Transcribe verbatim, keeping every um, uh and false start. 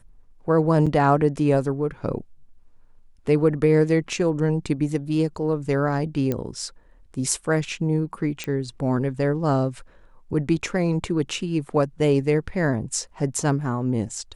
where one doubted the other would hope. They would bear their children to be the vehicle of their ideals. These fresh new creatures born of their love would be trained to achieve what they, their parents, had somehow missed.